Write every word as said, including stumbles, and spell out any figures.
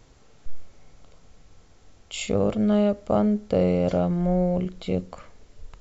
черная пантера мультик